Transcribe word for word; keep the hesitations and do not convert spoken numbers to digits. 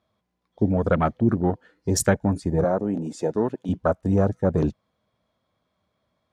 Como dramaturgo está considerado iniciador y patriarca del